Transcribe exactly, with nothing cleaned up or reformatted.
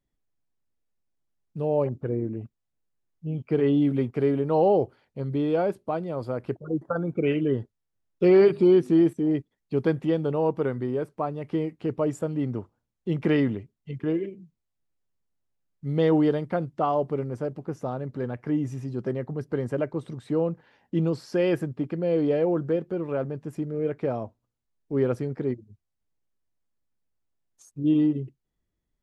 No, increíble. Increíble, increíble. No, envidia de España, o sea, qué país tan increíble. Sí, sí, sí, sí. Yo te entiendo, no, pero envidia de España, qué, qué país tan lindo. Increíble, increíble. Me hubiera encantado, pero en esa época estaban en plena crisis y yo tenía como experiencia de la construcción y no sé, sentí que me debía devolver, pero realmente sí me hubiera quedado. Hubiera sido increíble. Sí,